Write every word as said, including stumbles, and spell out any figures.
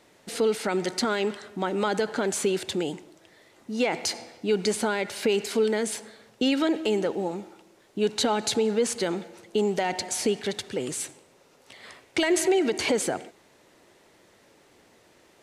from the time my mother conceived me. Yet you desired faithfulness even in the womb. You taught me wisdom in that secret place. Cleanse me with hyssop,